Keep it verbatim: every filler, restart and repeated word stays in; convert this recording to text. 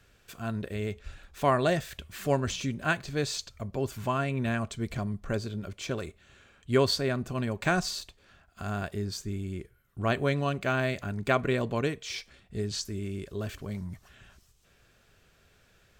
and a far-left former student activist are both vying now to become president of Chile. Jose Antonio Cast uh, is the right-wing one guy, and Gabriel Boric is the left-wing.